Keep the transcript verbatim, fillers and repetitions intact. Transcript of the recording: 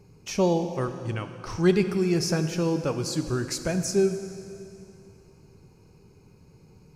or, you know, critically essential that was super expensive.